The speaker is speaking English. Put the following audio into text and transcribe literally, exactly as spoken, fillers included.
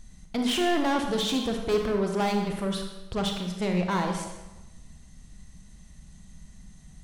And sure enough, the sheet of paper was lying before Plushkin's very eyes.